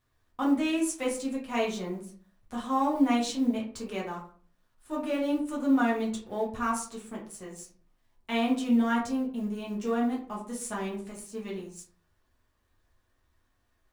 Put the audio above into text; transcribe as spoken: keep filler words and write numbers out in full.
On these festive occasions, the whole nation met together, forgetting for the moment all past differences and uniting in the enjoyment of the same festivities.